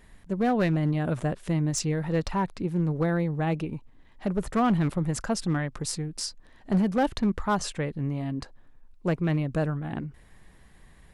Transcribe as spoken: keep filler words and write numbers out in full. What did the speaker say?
The railway mania of that famous year had attacked even the wary Raggy, had withdrawn him from his customary pursuits, and had left him prostrate in the end, like many a better man.